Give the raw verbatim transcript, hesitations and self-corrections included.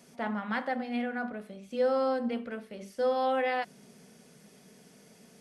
La mamá también era una profesión de profesora.